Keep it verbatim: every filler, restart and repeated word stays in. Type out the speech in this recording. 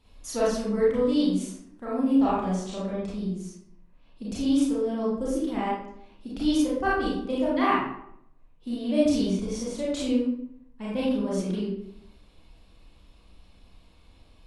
'Twas Roberto Lees, for only thoughtless children tease. He teased the little pussycat, he teased the puppy, think of that! He even teased his sister too, I think it was a dupe.